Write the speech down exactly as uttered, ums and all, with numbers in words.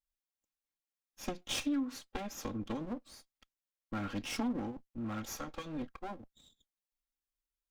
Se ĉiu speson donos, malriĉulo malsaton ne konos.